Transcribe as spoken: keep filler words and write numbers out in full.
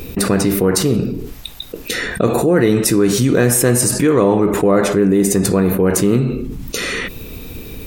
twenty fourteen. According to a U S Census Bureau report released in twenty fourteen,